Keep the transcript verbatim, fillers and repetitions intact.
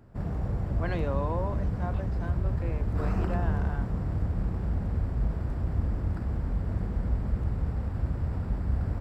Bueno, yo estaba pensando que puedes ir a...